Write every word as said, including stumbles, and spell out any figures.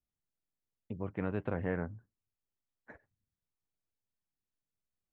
¿Y por qué no te trajeron?